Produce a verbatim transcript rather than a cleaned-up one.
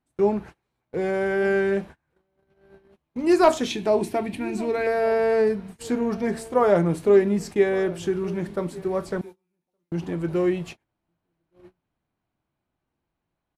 Nie zawsze się da ustawić menzurę przy różnych strojach. No, stroje niskie przy różnych tam sytuacjach już nie wydoić.